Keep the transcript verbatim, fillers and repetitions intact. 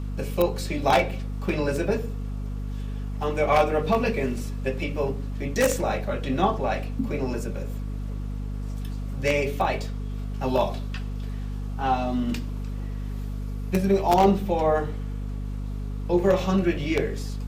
the folks who like Queen Elizabeth, and there are the Republicans, the people who dislike or do not like Queen Elizabeth. They fight a lot. Um, this has been on for over a hundred years.